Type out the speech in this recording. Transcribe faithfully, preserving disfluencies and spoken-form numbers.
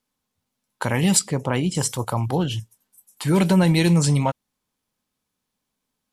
Королевское правительство Камбоджи твердо намерено заниматься